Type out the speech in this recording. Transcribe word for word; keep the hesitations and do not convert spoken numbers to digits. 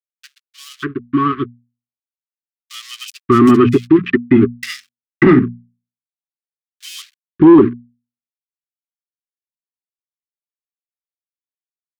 ما بشوفوش كتير. قول.